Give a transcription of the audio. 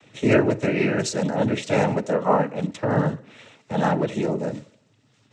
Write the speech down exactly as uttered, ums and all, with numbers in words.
hear with their ears and understand with their heart and turn, and I would heal them.